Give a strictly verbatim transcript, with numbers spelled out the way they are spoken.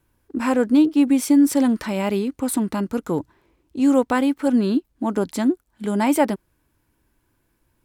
भारतनि गिबिसिन सोलोंथाइयारि फसंथानफोरखौ इउर'पारिफोरनि मददजों लुनाय जादों।